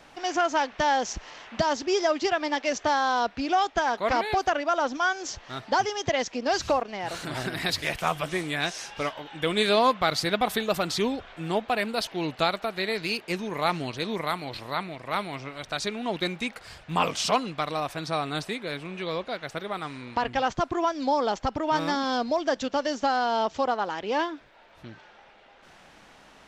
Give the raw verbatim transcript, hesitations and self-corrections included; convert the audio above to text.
Més exactes, desvia lleugerament aquesta pilota que pot arribar a les mans de Dimitrescu, no és córner. És que ja estava patint ja, eh? Però Déu-n'hi-do, per ser de perfil defensiu, no parem d'escoltar-te, Tere, dir Edu Ramos, Edu Ramos, Ramos, Ramos. Està sent un autèntic malson per la defensa del Nàstic. És un jugador que, que està arribant amb... Perquè l'està provant molt, està provant ah. molt de xutar des de fora de l'àrea.